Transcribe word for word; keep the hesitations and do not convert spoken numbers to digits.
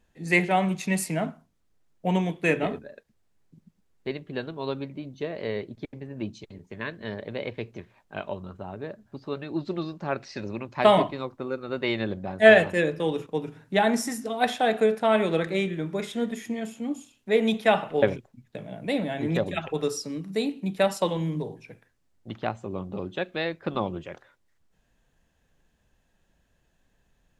Zehra'nın içine sinen, onu mutlu eden. Be- Benim planım olabildiğince e, ikimizin de içine sinen e, ve efektif e, olması abi. Bu konuyu uzun uzun tartışırız. Bunun felsefi Tamam. noktalarına da değinelim ben Evet, sonra. evet, olur, olur. Yani siz aşağı yukarı tarih olarak Eylül'ün başını düşünüyorsunuz ve nikah Evet. olacak muhtemelen, değil mi? Yani Nikah nikah olacak. odasında değil, nikah salonunda olacak. Nikah salonunda olacak ve kına olacak.